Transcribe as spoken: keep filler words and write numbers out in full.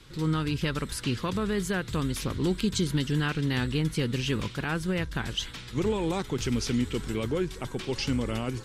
novih evropskih obaveza, Tomislav Lukić iz Međunarodne agencije održivog razvoja kaže: vrlo lako ćemo se mi to prilagoditi ako počnemo raditi